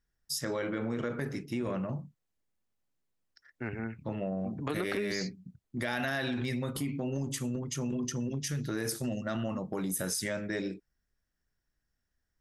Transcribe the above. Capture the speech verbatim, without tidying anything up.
se vuelve muy repetitivo, ¿no? Ujú. Como ¿Vos no que crees? gana el mismo equipo mucho, mucho, mucho, mucho, entonces es como una monopolización del,